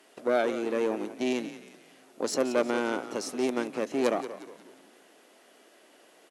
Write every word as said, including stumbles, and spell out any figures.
واتباعه إلى يوم الدين، وسلم تسليما كثيرا.